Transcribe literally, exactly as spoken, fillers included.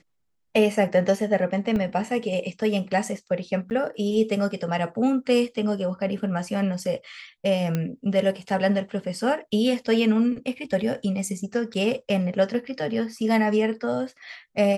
Exacto, entonces de repente me pasa que estoy en clases, por ejemplo, y tengo que tomar apuntes, tengo que buscar información, no sé, em, de lo que está hablando el profesor, y estoy en un escritorio y necesito que en el otro escritorio sigan abiertos